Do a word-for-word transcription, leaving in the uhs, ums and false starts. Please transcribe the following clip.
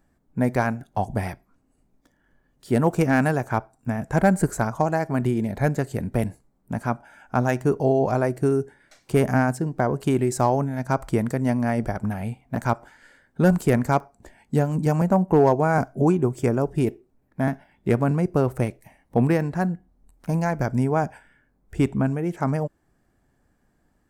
ในการออกแบบเขียน โอ เค อาร์ นั่นแหละครับนะถ้าท่านศึกษาข้อแรกมาดีเนี่ยท่านจะเขียนเป็นนะครับอะไรคือ O อะไรคือ เค อาร์ ซึ่งแปลว่า Key Result เนี่ยนะครับเขียนกันยังไงแบบไหนนะครับเริ่มเขียนครับยังยังไม่ต้องกลัวว่าอุ๊ยเดี๋ยวเขียนแล้วผิดนะเดี๋ยวมันไม่เพอร์เฟกต์ผมเรียนท่านง่ายๆแบบนี้ว่าผิดมันไม่ได้ทำให้